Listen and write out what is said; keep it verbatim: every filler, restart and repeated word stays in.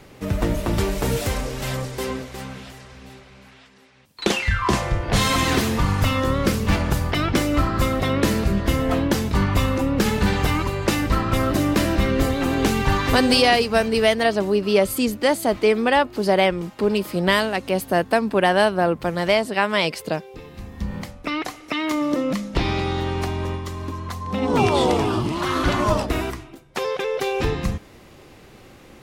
Bon dia i bon divendres. Avui, dia sis de setembre, posarem punt i final a aquesta temporada del Penedès Gamma Extra.